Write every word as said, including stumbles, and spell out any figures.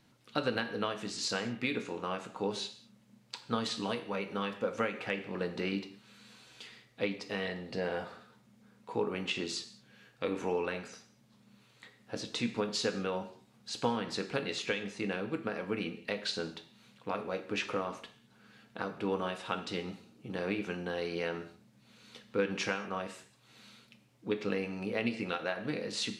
Other than that, the knife is the same. Beautiful knife, of course. Nice lightweight knife, but very capable indeed. Eight and uh, quarter inches overall length. Has a two point seven mil spine, so plenty of strength. You know, would make a really excellent lightweight bushcraft outdoor knife, hunting. You know, even a um, bird and trout knife, whittling, anything like that. It's